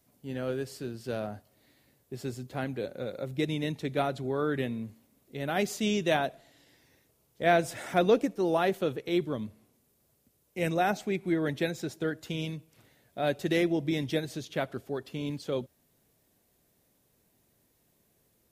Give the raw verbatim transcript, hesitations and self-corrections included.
You know, this is uh, this is a time to, uh, of getting into God's Word, and and I see that as I look at the life of Abram, and last week we were in Genesis thirteen, uh, today we'll be in Genesis chapter fourteen, so